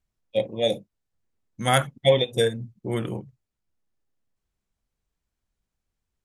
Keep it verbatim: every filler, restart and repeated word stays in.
لا غلط. معاك محاولة تاني، قول قول.